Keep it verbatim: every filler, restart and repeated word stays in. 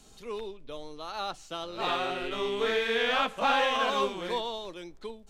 Trou dans la salée, alloué à faire, alloué, encore un coup